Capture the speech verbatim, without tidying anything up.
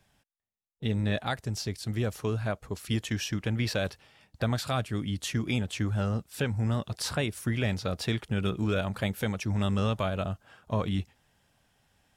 En øh, aktindsigt, som vi har fået her på fireogtyve syv, den viser, at Danmarks Radio i tyve enogtyve havde fem hundrede og tre freelancere tilknyttet ud af omkring to tusind fem hundrede medarbejdere, og i